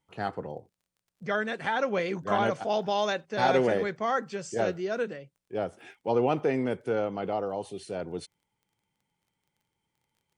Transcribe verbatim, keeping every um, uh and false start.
capital. Garnett Hathaway, who Garnett caught a fall ball at uh, Fenway Park just yes. uh, the other day. Yes. Well, the one thing that uh, my daughter also said was